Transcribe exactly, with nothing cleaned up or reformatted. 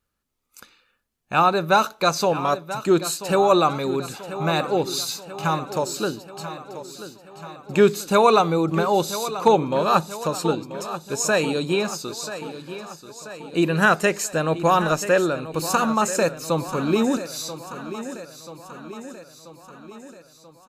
Ja, det verkar som ja, det verkar att Guds som tålamod Guds med oss kan ta slut. Guds tålamod med oss kommer att ta slut. Det säger Jesus i den här texten och på andra ställen. På samma sätt som på Lots.